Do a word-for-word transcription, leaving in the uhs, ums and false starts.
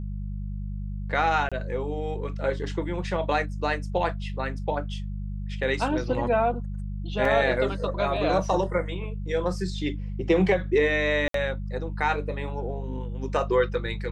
Cara, eu, eu acho que eu vi um que chama Blind, Blind Spot. Blind Spot. Acho que era isso ah, mesmo. Ah, tô ligado. Já, é, eu eu, a Bruna falou pra mim e eu não assisti. E tem um que é, é, é de um cara também, um, um lutador também, que eu